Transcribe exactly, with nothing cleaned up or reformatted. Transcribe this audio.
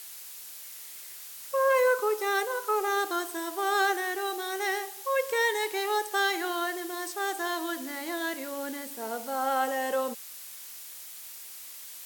Fáj a kutyának a lába, szavale romale, úgy kell neki, hogy fájjon, más vázához ne járjon, szavale rom.